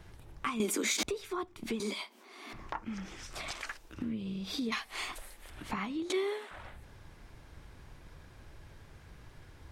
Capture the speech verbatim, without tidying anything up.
Also Stichwort Wille. Hier, Weile.